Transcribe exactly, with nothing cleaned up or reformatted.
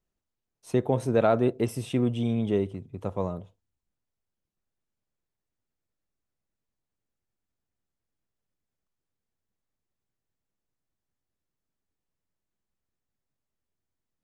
ser considerado esse estilo de indie aí que, que tá falando.